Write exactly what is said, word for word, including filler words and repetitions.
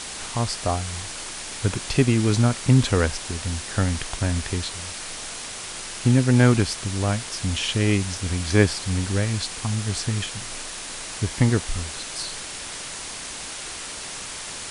hostile, or that Tibby was not interested in current plantations. He never noticed the lights and shades that exist in the greyest conversation, the finger posts,